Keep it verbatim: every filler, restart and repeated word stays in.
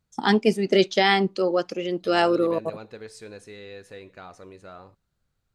anche sui trecento quattrocento euro. Dipende quante persone sei, sei in casa, mi sa.